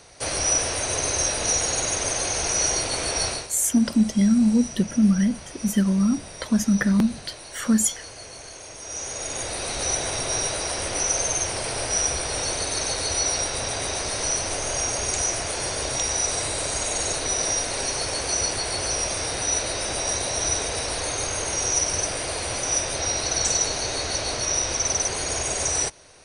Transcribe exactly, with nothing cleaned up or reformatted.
cent trente et un route de Pombrette, zéro un, trois cent quarante Foissiat.